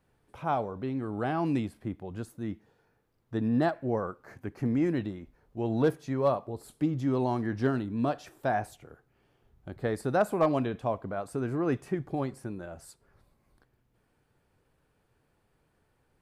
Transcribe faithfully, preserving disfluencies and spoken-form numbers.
power, being around these people, just the, the network, the community will lift you up, will speed you along your journey much faster. Okay, so that's what I wanted to talk about. So there's really two points in this.